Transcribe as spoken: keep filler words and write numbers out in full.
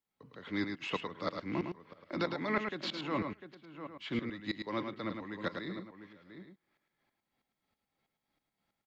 το παιχνίδι του στο πρωτάθλημα, ενδεχομένως και τη σεζόν. Συνολική εικόνα ήταν πολύ καλή.